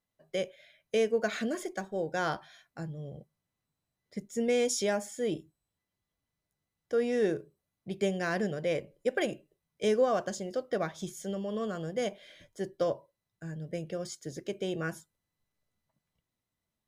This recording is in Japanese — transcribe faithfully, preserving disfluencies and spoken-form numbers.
で、英語が話せた方が、あの、説明しやすいという利点があるので、やっぱり英語は私にとっては必須のものなので、ずっとあの勉強し続けています。